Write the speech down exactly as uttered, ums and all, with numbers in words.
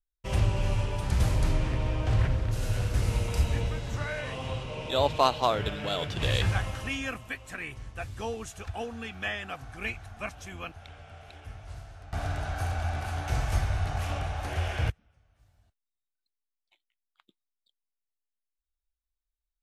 Y'all fought hard and well today. A clear victory that goes to only men of great virtue and...